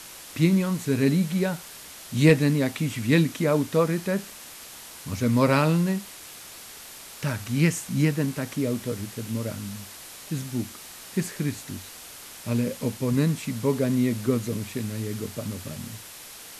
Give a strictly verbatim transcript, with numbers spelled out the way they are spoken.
Pieniądz, religia, jeden jakiś wielki autorytet, może moralny? Tak, jest jeden taki autorytet moralny. To jest Bóg, to jest Chrystus. Ale oponenci Boga nie godzą się na Jego panowanie.